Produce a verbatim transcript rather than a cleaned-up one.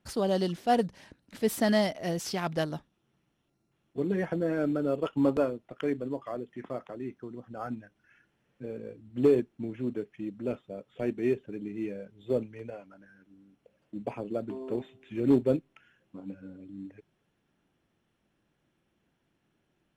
ولا للفرد في السنة سي عبد الله؟ والله احنا من الرقم هذا تقريبا وقع على اتفاق عليه، كون احنا عندنا بلاد موجوده في بلاصه صعيبه ياسر اللي هي زون ميناء معناها البحر الابيض المتوسط جنوبا، معناها